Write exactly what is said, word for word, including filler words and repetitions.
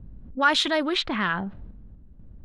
Why should I wish to have?